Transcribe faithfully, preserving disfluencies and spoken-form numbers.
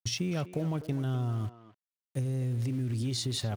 ή ακόμα και να ε, δημιουργήσεις